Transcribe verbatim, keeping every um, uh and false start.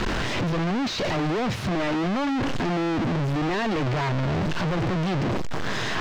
ומי שעייף מהאימון אני מבינה לגמרי, אבל תגידו,